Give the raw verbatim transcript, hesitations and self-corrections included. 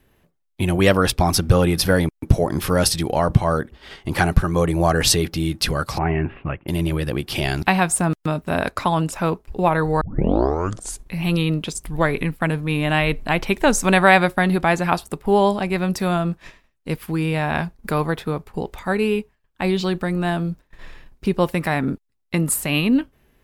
you know, we have a responsibility. It's very important for us to do our part in kind of promoting water safety to our clients, like in any way that we can. I have some of the Collins Hope water wards hanging just right in front of me. And I, I take those whenever I have a friend who buys a house with a pool, I give them to them. If we uh, go over to a pool party, I usually bring them. People think I'm insane